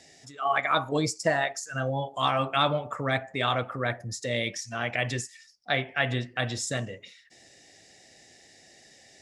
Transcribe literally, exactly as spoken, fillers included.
like I voice text and I won't auto, I won't correct the autocorrect mistakes. And like, I just, I, I just, I just send it.